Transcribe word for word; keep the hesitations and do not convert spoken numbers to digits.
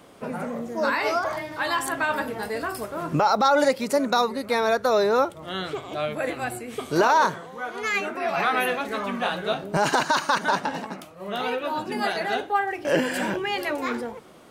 भाइ अहिले आसा बाबुलाई खिच्न दे ल फोटो बा बाबुले त खिच्छ नि बाबुकै क्यामेरा त हो यो भरि बसी ल मामाले कस्तो चिम्टा हान्छ मामाले कस्तो चिम्टा हान्छ परबाट खिच्नु छुमै ल्याउनुहुन्छ